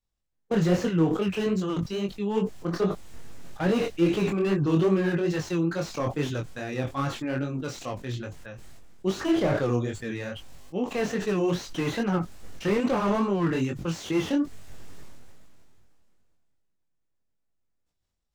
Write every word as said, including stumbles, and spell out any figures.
पर जैसे local trains होती हैं कि वो मतलब हर एक एक एक मिनट दो दो मिनट में जैसे उनका स्टॉपेज लगता है या पाँच मिनट में उनका स्टॉपेज लगता है, उसका क्या करोगे फिर यार? वो कैसे फिर वो स्टेशन, हाँ ट्रेन तो हवा में उड़ रही है पर स्टेशन